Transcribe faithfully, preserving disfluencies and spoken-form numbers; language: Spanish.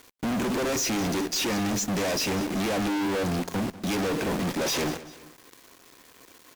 un grupo recibe inyecciones de ácido hialurónico y el otro en placebo.